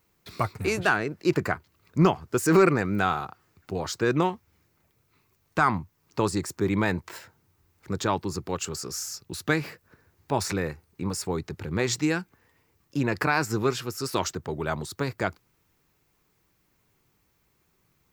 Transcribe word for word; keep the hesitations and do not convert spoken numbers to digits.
Пак не и, да, и, и така. Но да се върнем на площа едно. Там този експеримент в началото започва с успех, после има своите премеждия и накрая завършва с още по-голям успех, както